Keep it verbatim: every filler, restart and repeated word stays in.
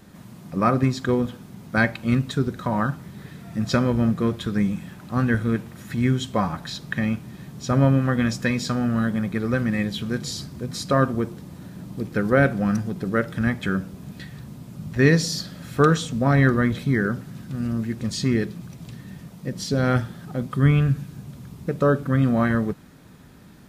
A lot of these go back into the car, and some of them go to the underhood fuse box. Okay, some of them are going to stay, some of them are going to get eliminated. So let's let's start with with the red one, with the red connector. This first wire right here, I don't know if you can see it, it's uh, a green, a dark green wire with